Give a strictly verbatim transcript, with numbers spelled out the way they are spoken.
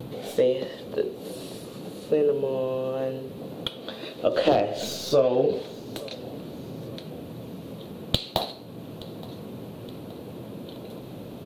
cinnamon. Okay, so